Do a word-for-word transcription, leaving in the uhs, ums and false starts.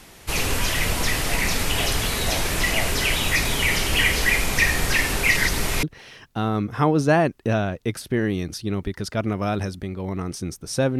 Um, how was that uh, experience? You know, because Carnaval has been going on since the seventies.